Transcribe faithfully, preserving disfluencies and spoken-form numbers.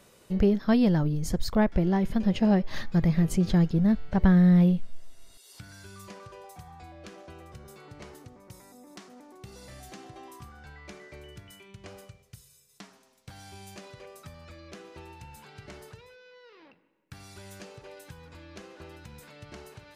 影片可以留言 subscribe 俾 like 分享出去，我哋下次再見啦，拜拜。